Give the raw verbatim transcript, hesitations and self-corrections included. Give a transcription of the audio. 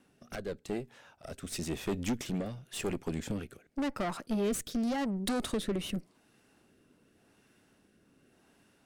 adapté à tous ces effets du climat sur les productions agricoles. D'accord. Et est-ce qu'il y a d'autres solutions ?